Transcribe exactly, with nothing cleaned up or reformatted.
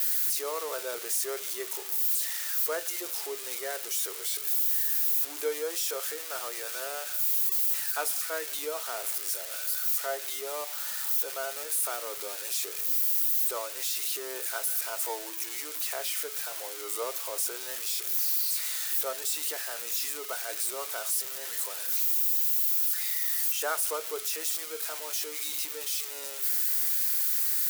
بسیار و در بسیار یکو. باید دید کلنگر داشته باشه. بودایی‌های شاخه مهایانه از پرگیا حرف میزنن. پرگیا به معنای فرادانشه، دانشی که از تفاوت‌جویی و کشف تمایزات حاصل نمیشه، دانشی که همه چیز رو به اجزا تقسیم نمی‌کنه. شخص باید با چشمی به تماشای گیتی بنشینه